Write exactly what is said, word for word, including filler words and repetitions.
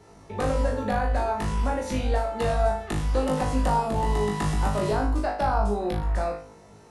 Belum tentu datang, mana silapnya? Tolong kasih tahu apa yang ku tak tahu. Kau